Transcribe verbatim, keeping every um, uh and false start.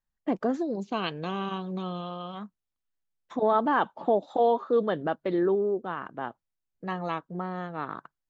แต่ก็สงสารนางเนาะเพราะว่าแบบโคโค่คือเหมือนแบบเป็นลูกอ่ะแบบนางรักมากอ่ะ